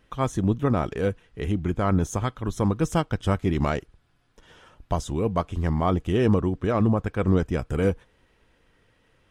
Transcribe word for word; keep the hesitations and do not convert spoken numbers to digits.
කාසි මුද්‍රණාලය එහි බ්‍රිතාන්‍ය සහකරු සමග සාකච්ඡා කිරීමයි. පසුව බකින්හම් මාලිකය එම රූපය අනුමත කරනු ඇති අතර